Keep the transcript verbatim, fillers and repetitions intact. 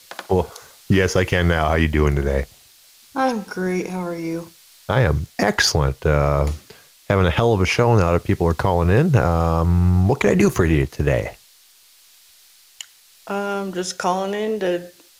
Well, yes, I can now. How you doing today? I'm great. How are you? I am excellent. Uh, having a hell of a show now that people are calling in. Um, what can I do for you today? I'm just calling in to